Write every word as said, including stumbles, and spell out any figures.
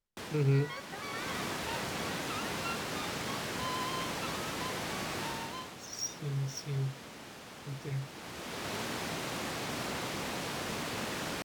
Uhum. Sim, sim, entendo.